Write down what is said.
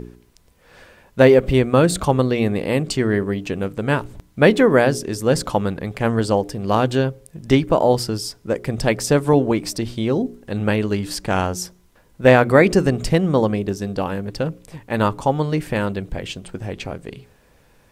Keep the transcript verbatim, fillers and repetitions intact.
They appear most commonly in the anterior region of the mouth. Major R A S is less common and can result in larger, deeper ulcers that can take several weeks to heal and may leave scars. They are greater than ten millimeters in diameter and are commonly found in patients with H I V.